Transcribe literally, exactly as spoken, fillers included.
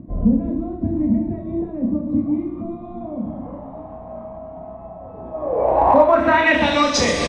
Buenas noches, mi gente linda de Xochimilco. ¿Cómo están esta noche?